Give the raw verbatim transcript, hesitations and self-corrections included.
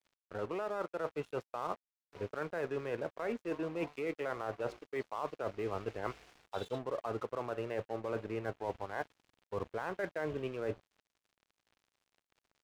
ரெகுலராக இருக்கிற ஃபிஷ்ஷஸ் தான், டிஃப்ரெண்ட்டாக எதுவுமே இல்லை. ப்ரைஸ் எதுவுமே கேட்கல, நான் ஜஸ்ட் போய் பார்த்துட்டு அப்படியே வந்துட்டேன். அதுக்கப்புறம் அதுக்கப்புறம் பார்த்தீங்கன்னா எப்பவும் போல் க்ரீன் அக்வா போனேன். ஒரு பிளான்டட் டேங்க் நீங்கள் வை